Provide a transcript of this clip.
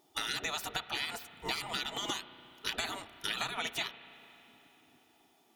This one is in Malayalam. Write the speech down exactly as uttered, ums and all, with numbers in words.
ആ ദിവസത്തെ പ്ലാൻസ് ഞാൻ മറന്നു അദ്ദേഹം അലറി വിളിക്കാം.